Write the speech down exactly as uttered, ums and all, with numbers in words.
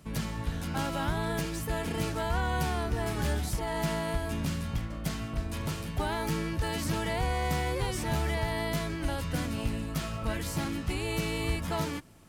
abans d'arribar a veure el cel. Quantes orelles haurem de tenir per sentir com